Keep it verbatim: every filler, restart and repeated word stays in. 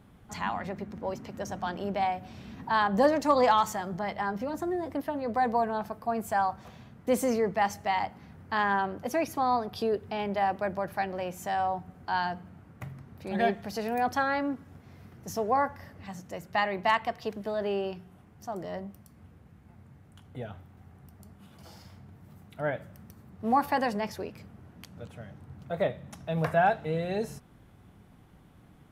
towers. You know, people always pick those up on eBay. Um, those are totally awesome, but um, if you want something that can fit on your breadboard and off a coin cell, this is your best bet. Um, it's very small and cute and uh, breadboard friendly, so uh, if you okay. need precision real time, this will work. It has this battery backup capability. It's all good. Yeah. All right. More feathers next week. That's right. Okay, and with that is